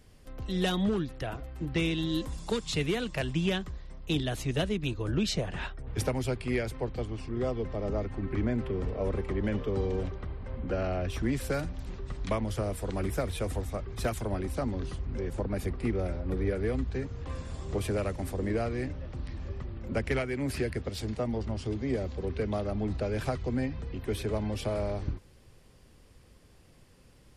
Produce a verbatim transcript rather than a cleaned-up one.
La multa del coche de alcaldía en la ciudad de Vigo. Luis Seara. Estamos aquí ás portas do xulgado para dar cumprimento ao requerimento da xuíza. Vamos a formalizar, xa, forza, xa formalizamos de forma efectiva no día de onte, pose dar a conformidade daquela denuncia que presentamos no seu día por o tema da multa de Jácome e que hoxe vamos a